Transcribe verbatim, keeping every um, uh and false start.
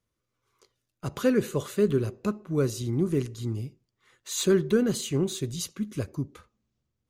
Après le forfait de la Papouasie-Nouvelle-Guinée, seules deux nations se disputent la coupe.